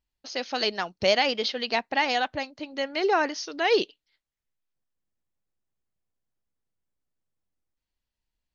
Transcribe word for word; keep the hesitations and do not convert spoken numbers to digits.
Eu falei, não, peraí, deixa eu ligar pra ela pra entender melhor isso daí.